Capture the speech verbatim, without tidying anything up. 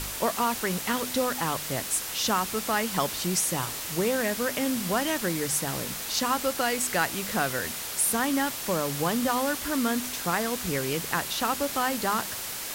or offering outdoor outfits, Shopify helps you sell. Wherever and whatever you're selling, Shopify's got you covered. Sign up for a one dollar per month trial period at Shopify dot com.